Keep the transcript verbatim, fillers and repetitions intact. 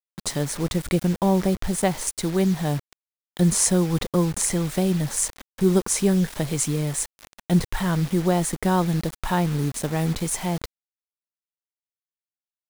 others would have given all they possessed to win her, and so would old Silvanus, who looks young for his years, and Pan, who wears a garland of pine leaves around his head.